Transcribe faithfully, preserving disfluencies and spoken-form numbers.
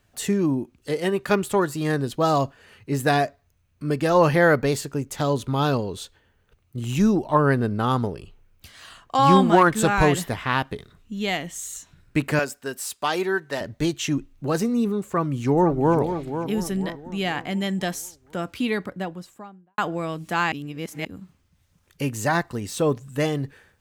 too, and it comes towards the end as well, is that Miguel O'Hara basically tells Miles, you are an anomaly. Oh, you my weren't God. supposed to happen. Yes. Because the spider that bit you wasn't even from your from world. Your world. It was an, yeah, and then the the Peter that was from that world died. Exactly. So then